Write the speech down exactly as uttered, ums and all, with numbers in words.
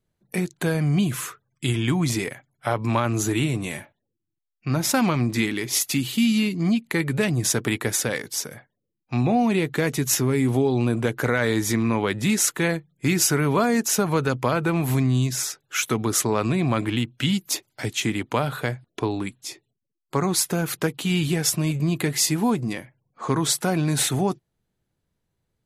Это миф, иллюзия, обман зрения. На самом деле стихии никогда не соприкасаются. Море катит свои волны до края земного диска и срывается водопадом вниз, чтобы слоны могли пить, а черепаха — плыть. Просто в такие ясные дни, как сегодня, хрустальный свод